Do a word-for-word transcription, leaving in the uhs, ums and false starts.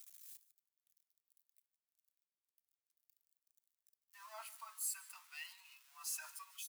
Eu acho que pode ser também uma certa